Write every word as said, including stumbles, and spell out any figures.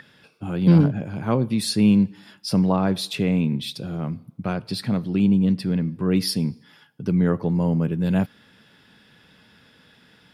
Uh, you know, mm. how have you seen some lives changed um, by just kind of leaning into and embracing the miracle moment? And then after